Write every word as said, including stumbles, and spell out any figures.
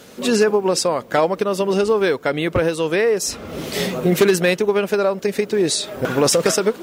Dizer à população, ó, calma que nós vamos resolver, o caminho para resolver é esse. Infelizmente o governo federal não tem feito isso. A população quer saber o que